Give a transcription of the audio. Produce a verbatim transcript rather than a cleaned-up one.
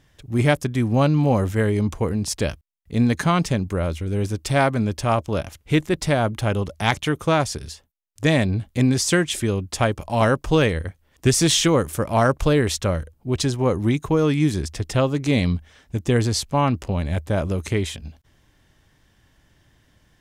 We have to do one more very important step. In the content browser, there is a tab in the top left. Hit the tab titled Actor Classes. Then, in the search field, type R Player. This is short for R Player Start, which is what Recoil uses to tell the game that there is a spawn point at that location.